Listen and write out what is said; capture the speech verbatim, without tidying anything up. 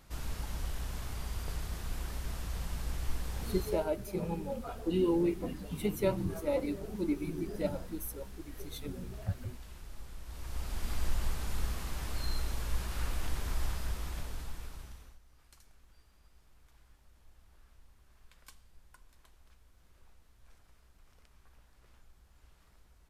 icyo cyaha cy'inkomoko kuri wowe nicyo cyakubyariye gukora ibindi byaha byose wakurikijeho